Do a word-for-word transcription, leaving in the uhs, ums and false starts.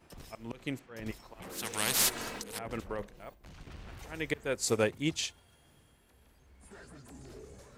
I'm looking for any clumps of rice that haven't broken up. I'm trying to get that so that each